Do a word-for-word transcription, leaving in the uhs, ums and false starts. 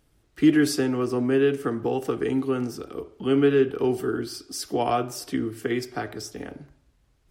Peterson was omitted from both of England's limited overs squads to face Pakistan.